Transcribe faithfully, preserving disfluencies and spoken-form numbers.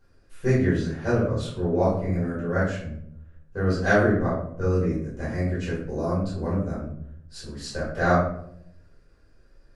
Figures ahead of us were walking in our direction. There was every probability that the handkerchief belonged to one of them, so we stepped out.